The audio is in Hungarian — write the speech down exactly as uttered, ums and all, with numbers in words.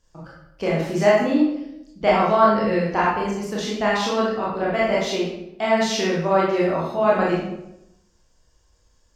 kell fizetni, de ha van táppénzbiztosításod, akkor a betegség első vagy a harmadik